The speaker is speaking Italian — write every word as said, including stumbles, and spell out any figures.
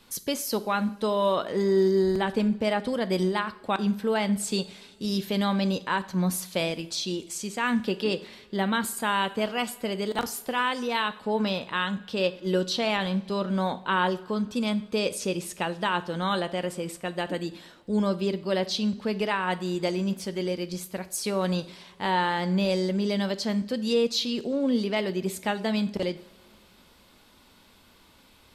spesso quanto la temperatura dell'acqua influenzi i fenomeni atmosferici. Si sa anche che la massa terrestre dell'Australia, come anche l'oceano intorno al continente, si è riscaldato, no? La Terra si è riscaldata di uno virgola cinque gradi dall'inizio delle registrazioni eh, nel millenovecentodieci, un livello di riscaldamento